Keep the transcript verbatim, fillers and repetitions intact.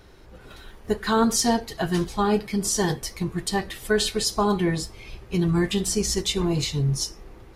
The concept of implied consent can protect first responders in emergency situations.